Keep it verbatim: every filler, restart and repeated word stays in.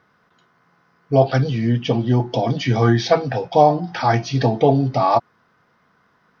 落緊雨仲要趕住去新蒲崗太子道東打